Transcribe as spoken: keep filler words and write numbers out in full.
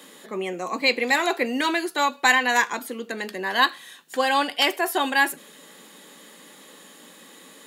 Recomiendo. Ok, primero lo que no me gustó para nada, absolutamente nada, fueron estas sombras